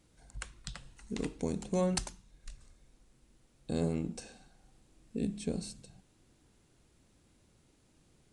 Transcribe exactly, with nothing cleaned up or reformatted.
zero point one, and it just